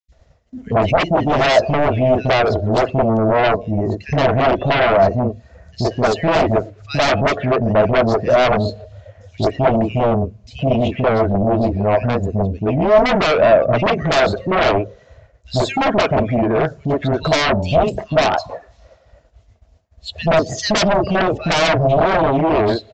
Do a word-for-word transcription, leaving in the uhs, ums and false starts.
I think we do have some of you thought it was the worst thing in the world. It's kind of really polarizing. This was a series of five books written by Douglas Adams, which then became T V shows and movies and all kinds of things. But you remember uh, a big part of the story, the supercomputer, which was called Deep Thought, spent seven point five million years